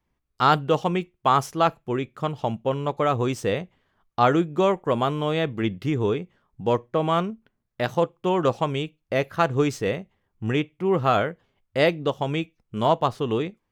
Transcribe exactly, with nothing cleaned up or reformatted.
আঠ দশমিক পাঁচ লাখ পৰীক্ষণ সম্পন্ন কৰা হৈছে, আৰোগ্যৰ ক্ৰমান্বয়ে বৃদ্ধি হৈ বৰ্তমান এসত্তৰ দশমিক এক সাত হৈছে, মৃত্যুৰ হাৰ এক দশমিক ন পাঁচলৈ